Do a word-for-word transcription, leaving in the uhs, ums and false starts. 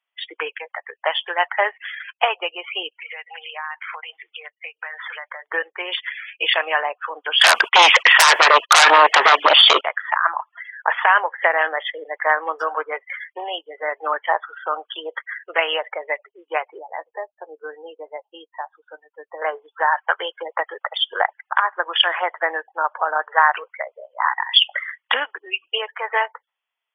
békéltető testülethez egy egész hét milliárd forint ügyértékben született döntés, és ami a legfontosabb, tíz százalékkal nőtt az egyességek száma. A számok szerelmeseinek elmondom, hogy ez négyezer-nyolcszázhuszonkettő beérkezett ügyet jelentett, amiből négyezer-hétszázhuszonötöt le is zárt a békéltető testület. Átlagosan hetvenöt nap alatt zárult le egy eljárás. Több ügy érkezett,